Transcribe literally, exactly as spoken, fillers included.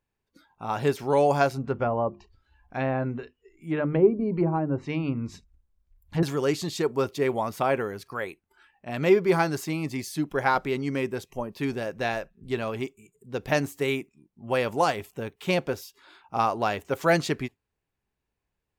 Uh, his role hasn't developed. And, you know, maybe behind the scenes, his relationship with Ja'Juan Seider is great. And maybe behind the scenes, he's super happy. And you made this point, too, that, that you know, he, the Penn State way of life, the campus uh, life, the friendship he